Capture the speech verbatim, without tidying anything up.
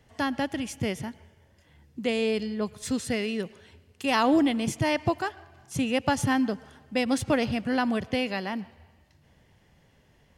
tanta tristeza de lo sucedido, que aún en esta época sigue pasando. Vemos, por ejemplo, la muerte de Galán.